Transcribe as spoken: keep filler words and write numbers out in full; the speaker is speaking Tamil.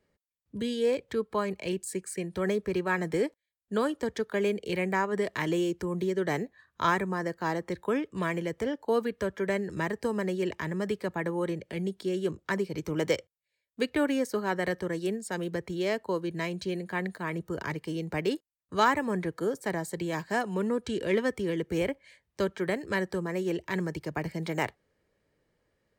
B A two point eight சிக்ஸின் துணை பிரிவானது நோய் தொற்றுக்களின் இரண்டாவது அலையை தூண்டியதுடன் ஆறு மாத காலத்திற்குள் மாநிலத்தில் கோவிட் தொற்றுடன் மருத்துவமனையில் அனுமதிக்கப்படுவோரின் எண்ணிக்கையையும் அதிகரித்துள்ளது. விக்டோரிய சுகாதாரத்துறையின் சமீபத்திய கோவிட் நைன்டீன் கண்காணிப்பு அறிக்கையின்படி வாரம் ஒன்றுக்கு சராசரியாக முன்னூற்றி எழுபத்தி ஏழு பேர் தொற்றுடன் மருத்துவமனையில் அனுமதிக்கப்படுகின்றனர்.